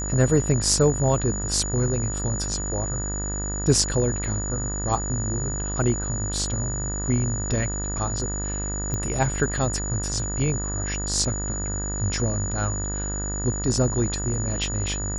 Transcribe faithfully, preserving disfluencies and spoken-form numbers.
and everything so vaunted the spoiling influences of water, discolored copper, rotten wood, honeycombed stone, green dank deposit, that the after consequences of being crushed, sucked under, and drawn down, looked as ugly to the imagination